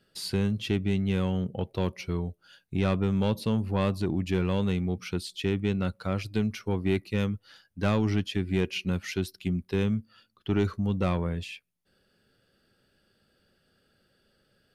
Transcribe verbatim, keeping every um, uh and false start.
Syn Ciebie nią otoczył, i aby mocą władzy udzielonej Mu przez Ciebie na każdym człowiekiem dał życie wieczne wszystkim tym, których Mu dałeś.